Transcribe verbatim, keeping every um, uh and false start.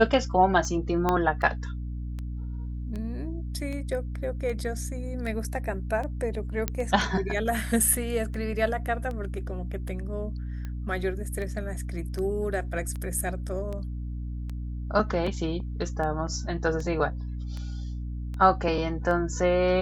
que es como más íntimo la carta. Mm, sí, yo creo que yo sí me gusta cantar, pero creo que escribiría la, sí, escribiría la carta porque como que tengo mayor destreza en la escritura para expresar todo. Ok, sí, estamos entonces igual. Ok, entonces